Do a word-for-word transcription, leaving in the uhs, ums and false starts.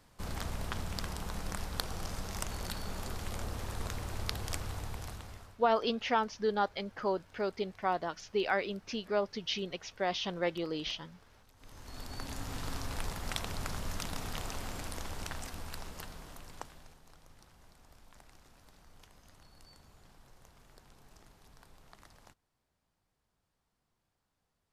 While introns do not encode protein products, they are integral to gene expression regulation.